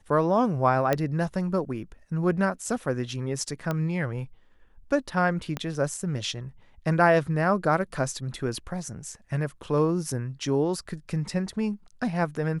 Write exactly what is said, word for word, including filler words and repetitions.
For a long while I did nothing but weep, and would not suffer the genius to come near me. But time teaches us submission, and I have now got accustomed to his presence, and if clothes and jewels could content me, I have them in